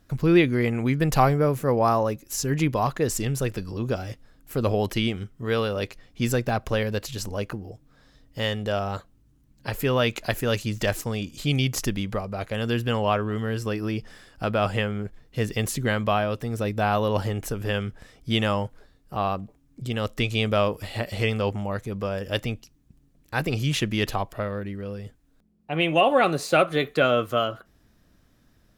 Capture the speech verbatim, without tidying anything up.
Completely agree. And we've been talking about for a while, like Serge Ibaka seems like the glue guy for the whole team. Really, like he's like that player that's just likable. And uh, I feel like I feel like he's definitely he needs to be brought back. I know there's been a lot of rumors lately about him, his Instagram bio, things like that, little hints of him, you know, uh, you know, thinking about h- hitting the open market. But I think I think he should be a top priority, really. I mean, while we're on the subject of uh,